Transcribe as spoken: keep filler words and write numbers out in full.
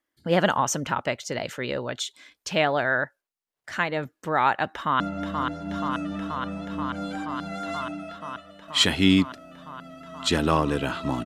we have an awesome topic today for you, which Taylor kind of brought upon. Pon, pon, pon, pon, pon, pon, pon, Shahid Jalal Rahman.